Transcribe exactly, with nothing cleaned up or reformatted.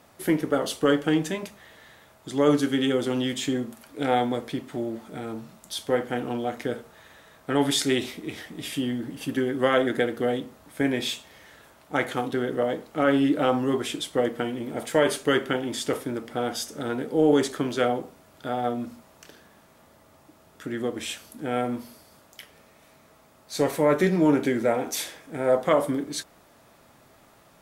Think about spray painting. There's loads of videos on YouTube um, where people um, spray paint on lacquer, and obviously if you if you do it right you'll get a great finish. I can't do it right. I am rubbish at spray painting. I've tried spray painting stuff in the past and it always comes out um, pretty rubbish. Um, so I thought I didn't want to do that, uh, apart from it's